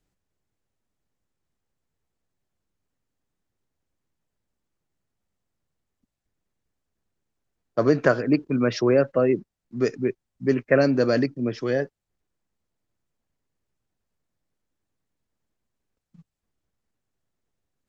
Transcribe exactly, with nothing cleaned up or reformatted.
طب انت ليك في المشويات طيب؟ ب... ب... بالكلام ده بقى ليك في المشويات؟